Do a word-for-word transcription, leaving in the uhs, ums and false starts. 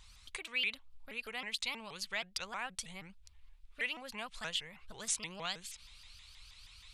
He could read, or he could understand what was read aloud to him. Reading was no pleasure, but listening was.